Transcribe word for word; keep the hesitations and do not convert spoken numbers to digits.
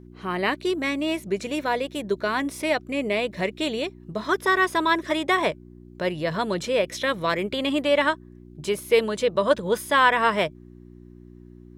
हालाँकि मैंने इस बिजली वाले की दुकान से अपने नए घर के लिए बहुत सारा सामान खरीदा है, पर यह मुझे एक्स्ट्रा वारंटी नहीं दे रहा, जिससे मुझे बहुत गुस्सा आ रहा है।